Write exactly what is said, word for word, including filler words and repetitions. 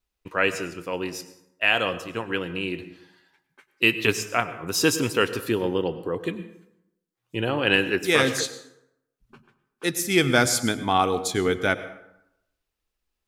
prices with all these add-ons you don't really need. It just, I don't know, the system starts to feel a little broken, you know, and it, it's yeah, it's, it's the investment model to it that